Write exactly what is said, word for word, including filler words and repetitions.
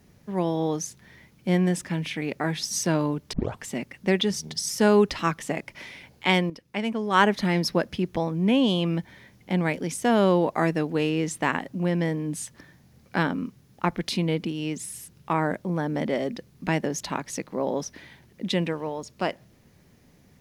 roles in this country are so toxic. They're just so toxic. And I think a lot of times what people name, and rightly so, are the ways that women's um, opportunities are limited by those toxic roles, gender roles. But